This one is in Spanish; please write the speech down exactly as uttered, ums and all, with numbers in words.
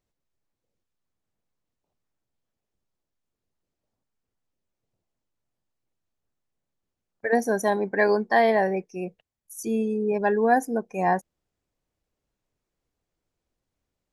Por eso, o sea, mi pregunta era de que si evalúas lo que haces,